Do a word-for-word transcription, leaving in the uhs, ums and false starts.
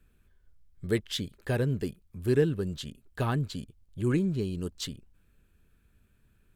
வெட்சி கரந்தை விறல்வஞ்சி காஞ்சி யுழிஞைநொச்சி